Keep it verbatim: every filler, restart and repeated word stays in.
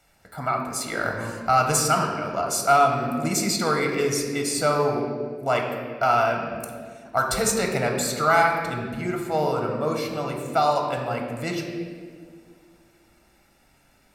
come out this year, uh, this summer no less. Um, Lisey's story is is so like uh, artistic and abstract and beautiful and emotionally felt and like visual.